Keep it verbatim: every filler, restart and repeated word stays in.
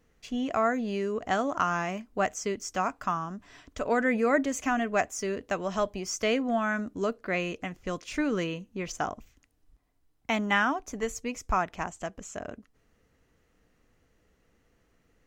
P R U L I wetsuits dot com to order your discounted wetsuit that will help you stay warm, look great, and feel truly yourself. And now to this week's podcast episode.